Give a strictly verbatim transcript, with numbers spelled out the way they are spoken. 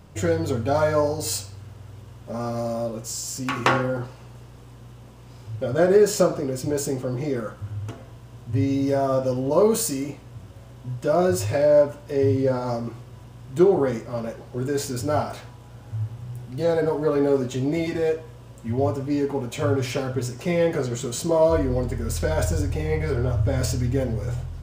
trims or dials. Uh, let's see here. Now that is something that's missing from here. The uh, the Losi does have a um, dual rate on it, where this does not. Again, I don't really know that you need it. You want the vehicle to turn as sharp as it can because they're so small. You want it to go as fast as it can because they're not fast to begin with.